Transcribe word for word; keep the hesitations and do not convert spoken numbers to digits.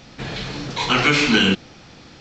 Understand.